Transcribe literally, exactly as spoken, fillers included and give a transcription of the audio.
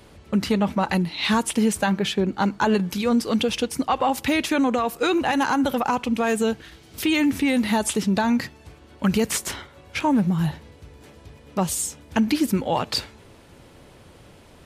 Und hier nochmal ein herzliches Dankeschön an alle, die uns unterstützen, ob auf Patreon oder auf irgendeine andere Art und Weise. Vielen, vielen herzlichen Dank. Und jetzt schauen wir mal, was an diesem Ort